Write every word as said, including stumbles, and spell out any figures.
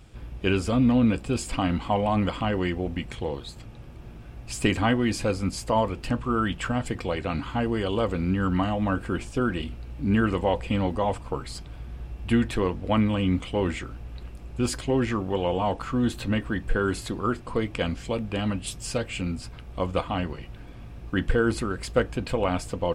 It is unknown at this time how long the highway will be closed. State Highways has installed a temporary traffic light on Highway eleven near mile marker thirty near the Volcano Golf Course due to a one-lane closure. This closure will allow crews to make repairs to earthquake and flood-damaged sections of the highway. Repairs are expected to last about